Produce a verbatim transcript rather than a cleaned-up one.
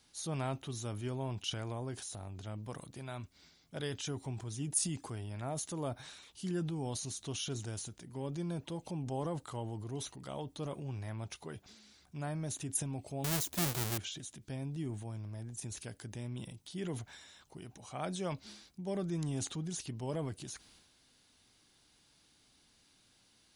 sonatu za violončelo Aleksandra Borodina. Reč je o kompoziciji koja je nastala hiljadu osamsto šezdesete. godine tokom boravka ovog ruskog autora u Nemačkoj. Naime, sticajem okolnosti dobivši stipendiju Vojno-medicinske akademije Kirov koju je pohađao, Borodin je studijski boravak iz